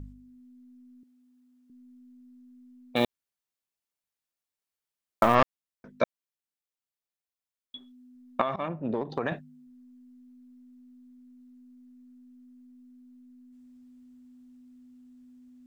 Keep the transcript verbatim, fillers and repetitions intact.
हाँ हाँ हाँ, दो थोड़े।